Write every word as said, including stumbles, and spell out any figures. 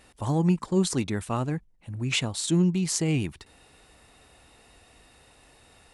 Follow me closely, dear father, and we shall soon be saved."